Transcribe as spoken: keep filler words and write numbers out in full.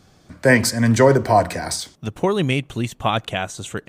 Thanks, and enjoy the podcast. The Poorly Made Police Podcast is for